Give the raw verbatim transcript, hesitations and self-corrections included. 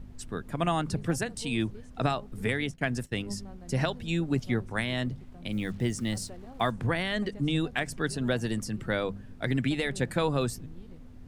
We're coming on to present to you about various kinds of things to help you with your brand and your business. Our brand new experts in residence and pro are going to be there to co-host